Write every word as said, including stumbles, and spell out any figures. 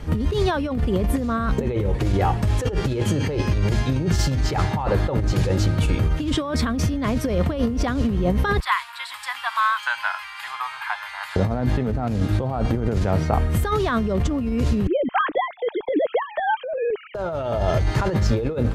一定要用叠字吗？这个有必要，这个叠字可以引引起讲话的动机跟情绪。听说长吸奶嘴会影响语言发展，这是真的吗？真的，几乎都是含着奶嘴，然后那基本上你说话的机会就比较少。瘙痒有助于语言发展，这它的结论。